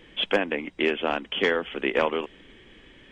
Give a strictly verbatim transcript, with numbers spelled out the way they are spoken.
spending is on care for the elderly